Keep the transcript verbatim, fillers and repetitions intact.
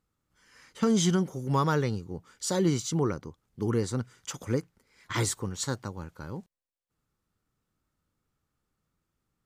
현실은 고구마 말랭이고 쌀리질지 몰라도 노래에서는 초콜릿 아이스콘을 찾았다고 할까요?